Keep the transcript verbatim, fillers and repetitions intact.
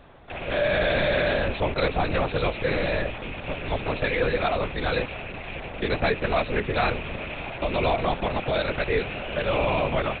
Eh, son tres años en los que hemos conseguido llegar a dos finales y me está diciendo la semifinal, cuando lo, no, por no poder repetir, pero bueno.